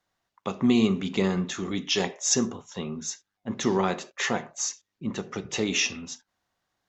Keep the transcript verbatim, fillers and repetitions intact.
But men began to reject simple things and to write tracts, interpretations.